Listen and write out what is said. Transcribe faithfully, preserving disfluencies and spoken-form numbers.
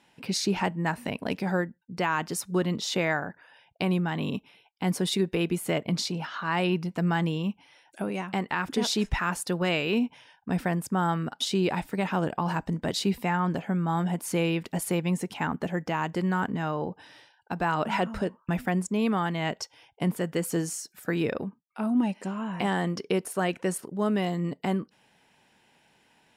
because she had nothing. Like her dad just wouldn't share any money. And so she would babysit and she hid the money. Oh, yeah. And after yep. she passed away, my friend's mom, she, I forget how it all happened, but she found that her mom had saved a savings account that her dad did not know about, wow. had put my friend's name on it and said, this is for you. Oh my God. And it's like this woman, and